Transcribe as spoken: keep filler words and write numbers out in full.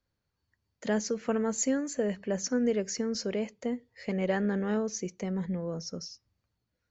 Tras su formación se desplazó en dirección sureste, generando nuevos sistemas nubosos.